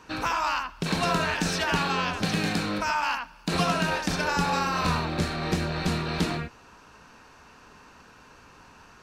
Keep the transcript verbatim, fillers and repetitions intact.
Power, water shower. Power, water shower.